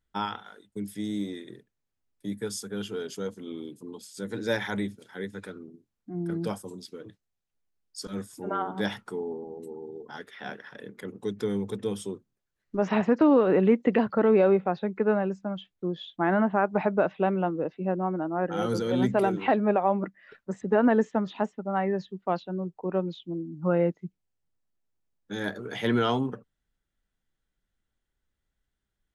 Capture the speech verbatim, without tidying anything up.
آه، يكون في في قصه كده شويه شويه في ال- في النص، زي زي الحريفه. الحريفه كان كان مم. تحفه بالنسبه لي، صرف انا وضحك وحاجه حاجه حاجة. كان كنت كنت مبسوط. بس حسيته ليه اتجاه كروي قوي، فعشان كده انا لسه ما شفتوش، مع ان انا ساعات بحب افلام لما بيبقى فيها نوع من انواع الرياضه عاوز زي اقول لك مثلا ال... حلم العمر. بس ده انا لسه مش حاسه ان انا عايزه اشوفه عشان الكوره مش من هواياتي. آه، حلم العمر